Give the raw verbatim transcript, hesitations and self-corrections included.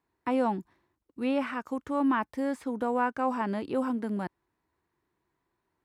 आयं, वे हाखौथ' माथो सौदावआ गावहानो एवहांदोंमोन.